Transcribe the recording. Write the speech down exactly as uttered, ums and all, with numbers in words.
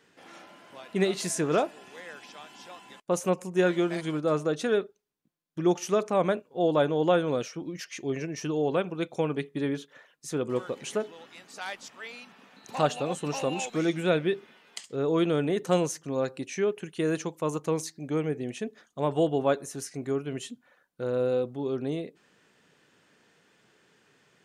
Yine içi Silver'a. Pasın atıldığı yer gördüğünüz gibi biraz daha içeri ve blokçular tamamen o olayın, o olayın olan. Şu üç oyuncunun üçü de o olayın. Buradaki cornerback birebir Silver'a bloklatmışlar. Taşlarla sonuçlanmış. Böyle güzel bir e, oyun örneği tunnel screen olarak geçiyor. Türkiye'de çok fazla tunnel screen görmediğim için ama bol bol wide receiver screen gördüğüm için e, bu örneği